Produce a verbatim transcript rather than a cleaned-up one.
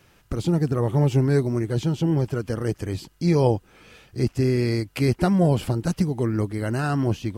personas que trabajamos en un medio de comunicación somos extraterrestres y o este, que estamos fantásticos con lo que ganamos y